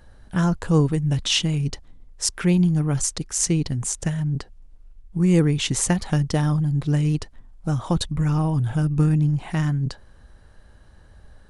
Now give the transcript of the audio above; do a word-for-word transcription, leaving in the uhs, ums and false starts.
alcove in that shade, screening a rustic seat and stand. Weary she sat her down and laid the hot brow on her burning hand.